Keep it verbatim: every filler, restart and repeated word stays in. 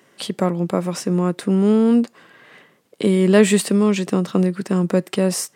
qui parleront pas forcément à tout le monde. Et là, justement, j'étais en train d'écouter un podcast